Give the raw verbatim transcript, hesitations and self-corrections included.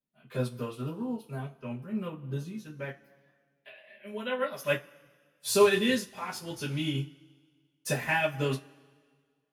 because those are the rules now. Don't bring no diseases back and whatever else. Like, so it is possible to me to have those